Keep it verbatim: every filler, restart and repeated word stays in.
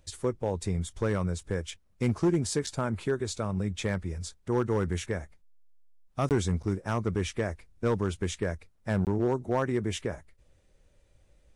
Football teams play on this pitch, including six-time Kyrgyzstan League champions, Dordoy Bishkek. Others include Alga Bishkek, Ilbers Bishkek, and Ruor Guardia Bishkek.